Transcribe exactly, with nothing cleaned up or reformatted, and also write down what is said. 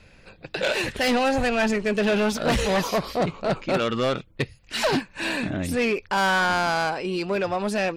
También vamos a hacer una sección de horóscopo. Sí, aquí los dos. Sí, uh, y bueno, vamos a